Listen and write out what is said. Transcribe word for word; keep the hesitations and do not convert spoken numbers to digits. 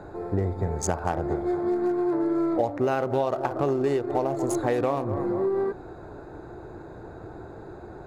lekin zahardek. Otlar bor aqlli, qolasiz hayron.